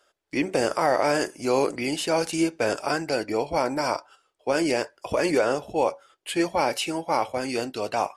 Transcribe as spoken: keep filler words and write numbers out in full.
云苯二胺由磷硝基苯胺的硫化钠还原还原或催化氢化还原得到。